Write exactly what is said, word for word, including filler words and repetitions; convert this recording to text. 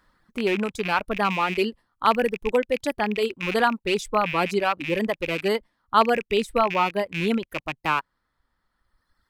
ஆயிரத்தி எழுநூற்றி நாற்பதாம் ஆண்டில் அவரது புகழ்பெற்ற தந்தை முதலாம் பேஷ்வா பாஜிராவ் இறந்த பிறகு அவர் பேஷ்வாவாக நியமிக்கப்பட்டார்.